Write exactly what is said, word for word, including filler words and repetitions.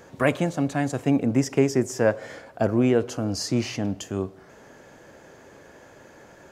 Breaking, sometimes I think in this case it's a, a real transition to